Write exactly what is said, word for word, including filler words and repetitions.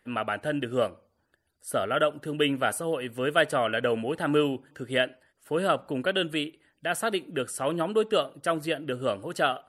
mà bản thân được hưởng. Sở Lao động Thương binh và Xã hội với vai trò là đầu mối tham mưu, thực hiện, phối hợp cùng các đơn vị đã xác định được sáu nhóm đối tượng trong diện được hưởng hỗ trợ